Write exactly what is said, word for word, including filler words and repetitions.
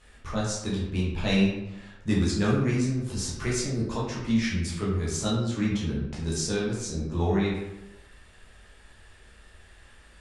price that had been paying, there was no reason for suppressing the contributions from her son's regiment to the service and glory